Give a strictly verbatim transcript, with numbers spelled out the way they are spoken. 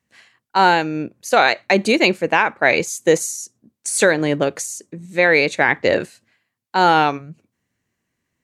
Um, so I, I do think for that price, this certainly looks very attractive. Um,